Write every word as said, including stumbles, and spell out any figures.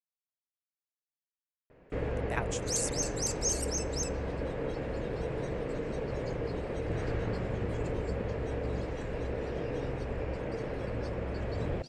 Bachelors.